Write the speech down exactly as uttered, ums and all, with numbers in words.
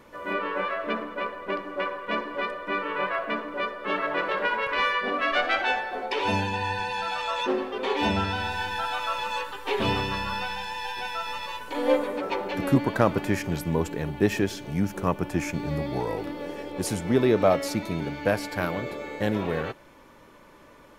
The Cooper competition is the most ambitious youth competition in the world. This is really about seeking the best talent anywhere